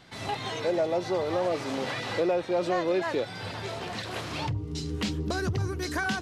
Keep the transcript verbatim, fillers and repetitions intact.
Έλα, Λαζό, έλα μαζί μου. Έλα, χρειάζομαι βοήθεια.